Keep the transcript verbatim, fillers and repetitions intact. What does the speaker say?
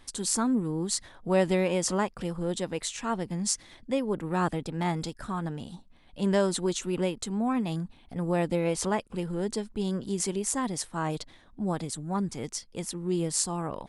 To some rules, where there is likelihood of extravagance, they would rather demand economy. In those which relate to mourning, and where there is likelihood of being easily satisfied, what is wanted is real sorrow.